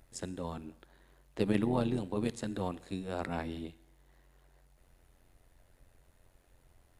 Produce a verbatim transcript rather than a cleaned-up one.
สันดรแต่ไม่รู้ว่าเรื่องพระเวสสันดรคืออะไร